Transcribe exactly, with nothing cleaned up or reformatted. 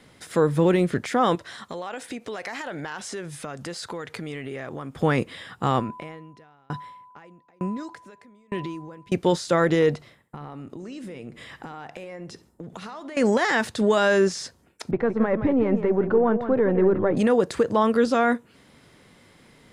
for voting for Trump, a lot of people, like I had a massive uh, Discord community at one point, um, and uh, I, I nuked the community when people started um, leaving. Uh, and how they left was because, because of my opinions, opinions they would they go would on Twitter, Twitter and they would write, you know what Twitlongers are?